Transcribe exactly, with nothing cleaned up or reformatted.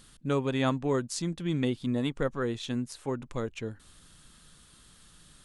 Nobody on board seemed to be making any preparations for departure.